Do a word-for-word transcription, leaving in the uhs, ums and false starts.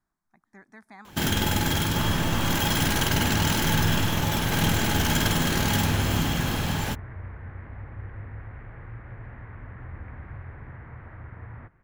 Like their their family.